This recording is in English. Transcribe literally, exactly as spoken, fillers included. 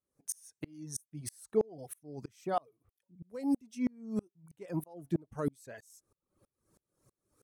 is the score for the show. When did you get involved in the process?